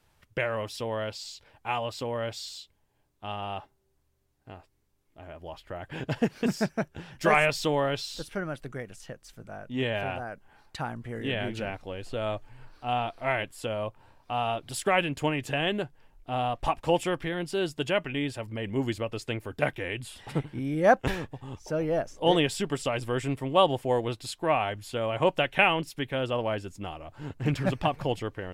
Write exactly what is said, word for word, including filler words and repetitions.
Barosaurus, Allosaurus, uh, uh, I have lost track. Dryosaurus. That's pretty much the greatest hits for that. Yeah. For that time period. Yeah, region. Exactly. So, uh, all right. So, uh, described in twenty ten, uh, pop culture appearances. The Japanese have made movies about this thing for decades. Yep. So yes. Only a supersized version from well before it was described. So I hope that counts because otherwise it's not a in terms of pop culture appearance.